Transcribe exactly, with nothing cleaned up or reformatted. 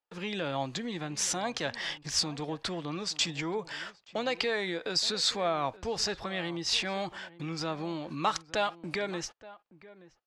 avril en deux mille vingt-cinq. Ils sont de retour dans nos studios. On accueille ce soir pour cette première émission, nous avons Marta Gomes.